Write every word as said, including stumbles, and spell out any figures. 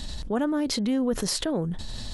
What am I to do with the stone?